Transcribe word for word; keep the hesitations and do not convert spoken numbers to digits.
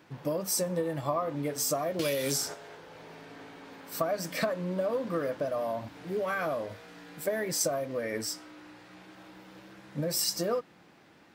Both send it in hard and get sideways. Five's got no grip at all. Wow. Very sideways. And they're still